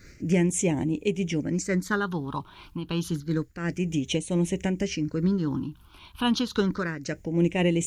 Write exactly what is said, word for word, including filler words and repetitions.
di anziani e di giovani senza lavoro. Nei paesi sviluppati, dice, sono settantacinque milioni. Francesco incoraggia a comunicare le